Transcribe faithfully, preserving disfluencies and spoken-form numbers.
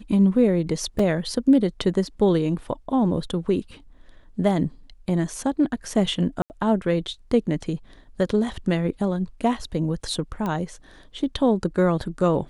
in weary despair, submitted to this bullying for almost a week. Then, in a sudden accession of outraged dignity that left Mary Ellen gasping with surprise, she told the girl to go.